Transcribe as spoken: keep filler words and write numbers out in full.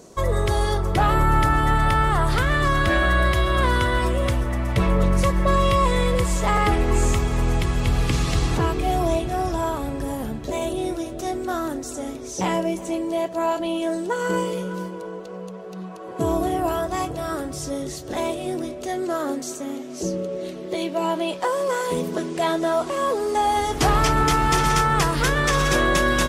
Everything that brought me alive, but we're all like monsters, playing with the monsters. They brought me alive, but got no alibi.